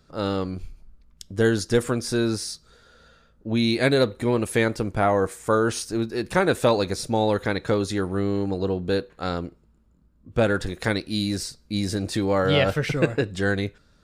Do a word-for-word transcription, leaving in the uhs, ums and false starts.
Um, there's differences. We ended up going to Phantom Power first. It, was, it kind of felt like a smaller, kind of cozier room, a little bit um, better to kind of ease ease into our yeah, uh, for sure. journey.